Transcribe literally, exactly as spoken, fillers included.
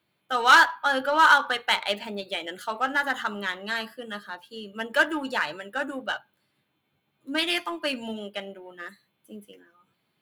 แต่ว่าเออก็ว่าเอาไปแปะไอแผ่นใหญ่ๆนั้นเขาก็น่าจะทำงานง่ายขึ้นนะคะพี่มันก็ดูใหญ่มันก็ดูแบบไม่ได้ต้องไปมุงกันดูนะจริงๆแล้ว